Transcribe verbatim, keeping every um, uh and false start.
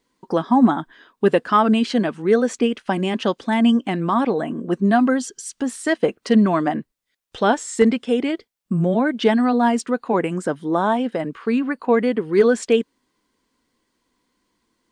Oklahoma, with a combination of real estate financial planning and modeling with numbers specific to Norman, plus syndicated, more generalized recordings of live and pre-recorded real estate